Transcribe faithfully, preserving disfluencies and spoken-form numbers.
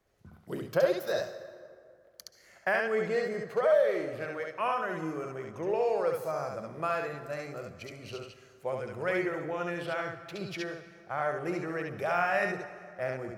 We take that and we give you praise and we honor you and we glorify the mighty name of Jesus, for the greater one is our teacher, our leader and guide, and we